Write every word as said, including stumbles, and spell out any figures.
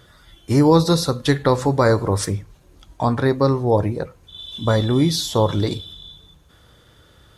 He was the subject of a biography, "Honorable Warrior", by Louis Sorel.